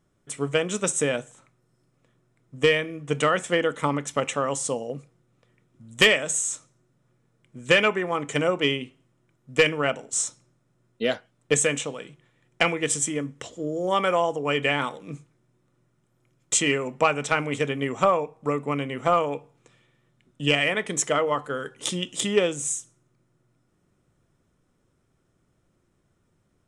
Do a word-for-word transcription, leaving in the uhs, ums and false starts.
It's Revenge of the Sith, then the Darth Vader comics by Charles Soule, this, then Obi-Wan Kenobi, then Rebels. Yeah. Essentially. And we get to see him plummet all the way down to, by the time we hit A New Hope, Rogue One, A New Hope, yeah, Anakin Skywalker, he he is...